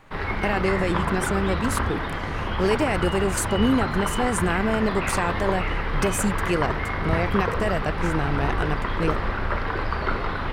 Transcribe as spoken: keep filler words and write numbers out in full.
Radio Vejvík na svém webísku. Lidé dovedou vzpomínat na své známé nebo přátele desítky let. No jak na které taky známé a na...